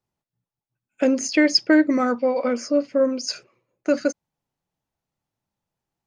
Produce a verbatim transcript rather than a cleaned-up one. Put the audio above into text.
Fenstersburg Marble also forms the facade.